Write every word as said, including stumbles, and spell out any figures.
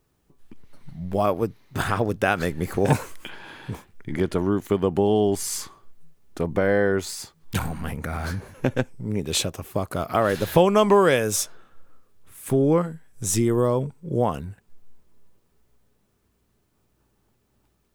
What would? How would that make me cool? You get to root for the Bulls, the Bears. Oh my God! You need to shut the fuck up. All right, the phone number is four zero one.